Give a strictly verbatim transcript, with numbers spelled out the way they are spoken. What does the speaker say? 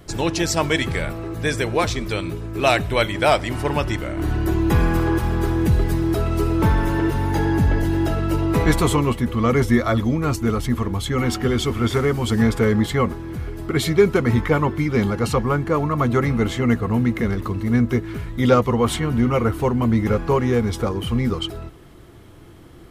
Noches América, desde Washington, la actualidad informativa. Estos son los titulares de algunas de las informaciones que les ofreceremos en esta emisión. Presidente mexicano pide en la Casa Blanca una mayor inversión económica en el continente y la aprobación de una reforma migratoria en Estados Unidos.